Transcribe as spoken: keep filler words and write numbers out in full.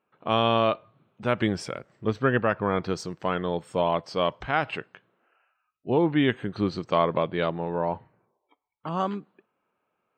Uh, that being said, let's bring it back around to some final thoughts. Uh, Patrick, what would be your conclusive thought about the album overall? Um,